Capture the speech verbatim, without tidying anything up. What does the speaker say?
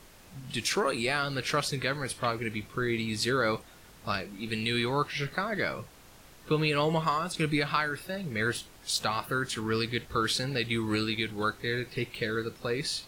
Detroit, yeah, and the trust in government is probably going to be pretty zero. Like even New York or Chicago. Put me in Omaha, it's going to be a higher thing. Mayor Stothart's a really good person. They do really good work there to take care of the place.